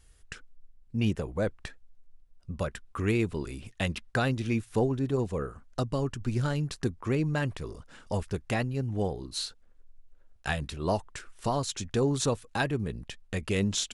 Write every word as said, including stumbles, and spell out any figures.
neither wept, but gravely and kindly folded over about behind the grey mantle of the canyon walls, and locked fast doors of adamant against